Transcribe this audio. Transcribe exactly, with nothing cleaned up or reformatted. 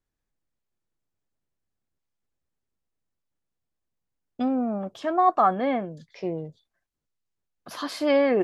음, 캐나다는 그 사실